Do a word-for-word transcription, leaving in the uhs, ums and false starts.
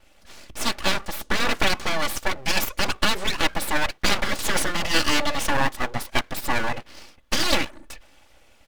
Check out the Spotify playlist for this and every episode, and our social media and on the show notes of this episode. And